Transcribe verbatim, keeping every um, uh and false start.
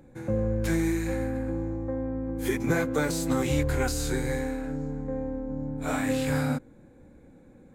Ти від небесної краси, а я